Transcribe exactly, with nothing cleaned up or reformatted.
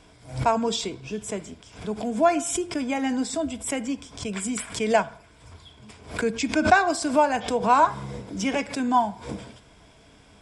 par Moshe, je tzaddik. Donc on voit ici qu'il y a la notion du tzaddik qui existe, qui est là. Que tu ne peux pas recevoir la Torah directement